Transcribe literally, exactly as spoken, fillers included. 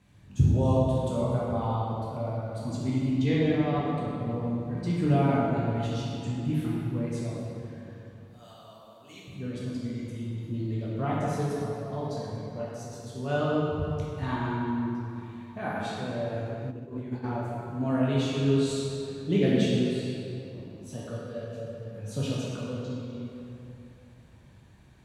to, to talk about uh, responsibility in general, to talk about law in particular, and the relationship between different ways of uh, living the responsibility in legal practices, but outside legal practices as well. And yeah, sh- uh, in the book you have moral issues, legal issues, psycho- uh, uh, social psychology,